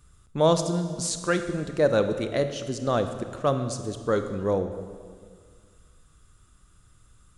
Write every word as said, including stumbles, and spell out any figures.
Marston was scraping together with the edge of his knife the crumbs of his broken roll.